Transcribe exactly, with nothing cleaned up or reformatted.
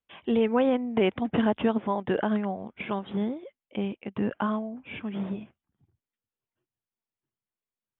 Les moyennes des températures vont de à en janvier et de à en juillet.